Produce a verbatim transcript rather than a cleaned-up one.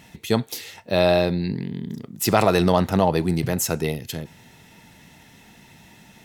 ehm, si parla del novantanove, quindi pensate, cioè